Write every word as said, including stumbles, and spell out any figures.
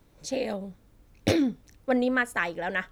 เชล วันนี้มาสายอีกแล้วนะ